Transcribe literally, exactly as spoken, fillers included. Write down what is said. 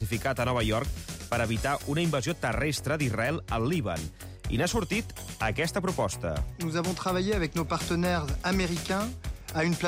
classificat a Nova York per evitar una invasió terrestre d'Israel al Líban. I n'ha sortit aquesta proposta. Nous avons travaillé avec nos partenaires américains à une